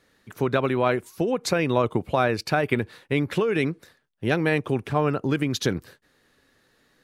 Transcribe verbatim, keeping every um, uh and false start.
For W A, fourteen local players taken, including a young man called Cohen Livingston.